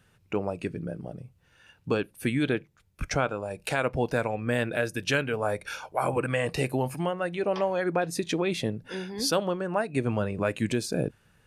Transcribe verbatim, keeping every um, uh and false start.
don't like giving men money. But for you to try to like catapult that on men as the gender, like, why would a man take a woman from money? Like, you don't know everybody's situation. Mm-hmm. Some women like giving money, like you just said.